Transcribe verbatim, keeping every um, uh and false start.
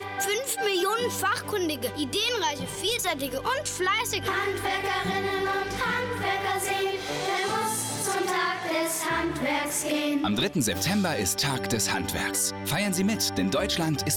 Fünf Millionen fachkundige, ideenreiche, vielseitige und fleißige Handwerkerinnen und Handwerker sehen. Der muss zum Tag des Handwerks gehen. Am dritten September ist Tag des Handwerks. Feiern Sie mit, denn Deutschland ist